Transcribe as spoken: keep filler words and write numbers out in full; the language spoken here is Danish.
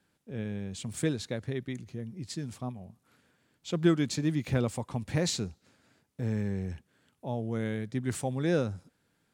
øh, som fællesskab her i Betelkirken i tiden fremover. Så blev det til det, vi kalder for kompasset. Øh, og øh, det blev formuleret